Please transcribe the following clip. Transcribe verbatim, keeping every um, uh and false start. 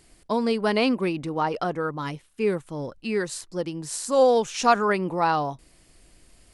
Only when angry do I utter my fearful, ear-splitting, soul-shuddering growl.